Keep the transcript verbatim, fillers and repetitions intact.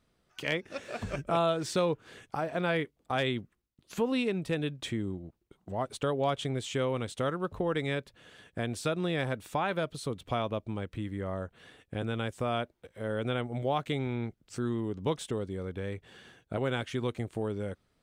Okay. Uh, so I and I I fully intended to wa- start watching this show, and I started recording it, and suddenly I had five episodes piled up in my P V R, and then I thought, or, and then I'm walking through the bookstore the other day. I went actually looking for the